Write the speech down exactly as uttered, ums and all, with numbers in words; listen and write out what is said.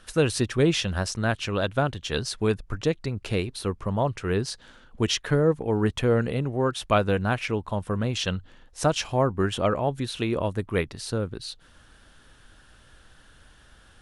Their situation has natural advantages with projecting capes or promontories which curve or return inwards by their natural conformation. Such harbors are obviously of the greatest service.